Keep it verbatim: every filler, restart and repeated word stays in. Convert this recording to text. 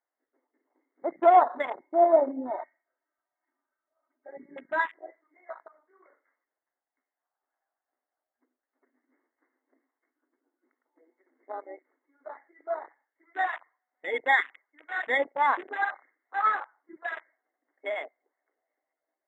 What's up, man? Go anymore. Gonna do the back with me, I don't do it. Coming. Get back, get back, get back. Stay back. Stay back. Stay back. Ah, get back. Yeah.